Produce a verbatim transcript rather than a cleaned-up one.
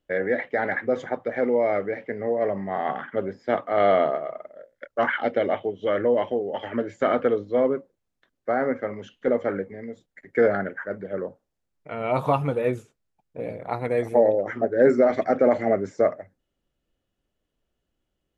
آه، بيحكي عن احداثه حتى حلوه. بيحكي ان هو لما احمد السقا راح قتل اخو الضابط، اللي هو اخو اخو احمد السقا قتل الضابط، فاهم؟ فالمشكله فالاتنين كده يعني. الحاجات دي حلوه. آه، اخو احمد عز. آه، احمد عز. اخو احمد عز أخ- قتل اخو احمد السقا.